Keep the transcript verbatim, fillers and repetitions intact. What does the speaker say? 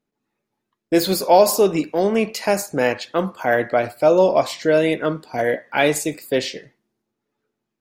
This was also the only Test match umpired by fellow Australian umpire Isaac Fisher.